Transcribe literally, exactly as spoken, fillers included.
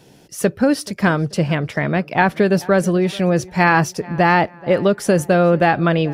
supposed to come to Hamtramck after this resolution was passed, that it looks as though that money